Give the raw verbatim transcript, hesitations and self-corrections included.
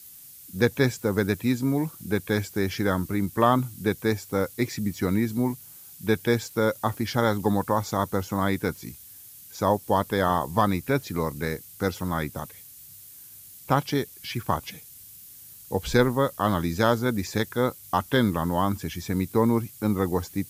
Detestă vedetismul, detestă ieșirea în prim plan, detestă exhibiționismul, detestă afișarea zgomotoasă a personalității sau poate a vanităților de personalitate. Tace și face. Observă, analizează, disecă, atent la nuanțe și semitonuri, îndrăgostit